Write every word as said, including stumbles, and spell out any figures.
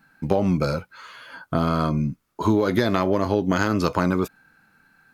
bomber, um, who, again, I want to hold my hands up. I never